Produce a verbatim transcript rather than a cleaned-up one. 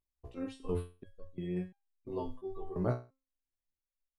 of the local government.